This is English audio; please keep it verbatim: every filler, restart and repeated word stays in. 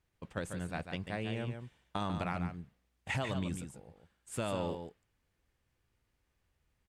a person as I think I am, um, but I'm hella musical. So